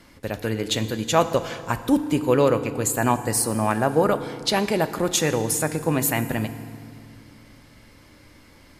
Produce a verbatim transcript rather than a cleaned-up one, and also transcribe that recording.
Operatori del centodiciotto, a tutti coloro che questa notte sono al lavoro, c'è anche la Croce Rossa che come sempre me...